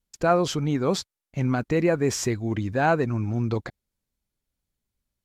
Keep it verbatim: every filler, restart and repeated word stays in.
Estados Unidos en materia de seguridad en un mundo.